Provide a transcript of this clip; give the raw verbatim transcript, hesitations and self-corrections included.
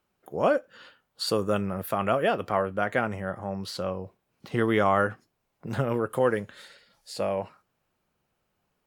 what? So then I found out, yeah, the power's back on here at home. So here we are recording. So